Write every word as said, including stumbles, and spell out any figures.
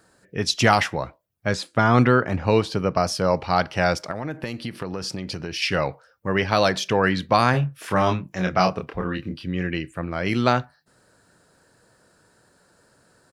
It's Joshua. As founder and host of the Basel podcast, I want to thank you for listening to this show, where we highlight stories by, from, and about the Puerto Rican community from La Isla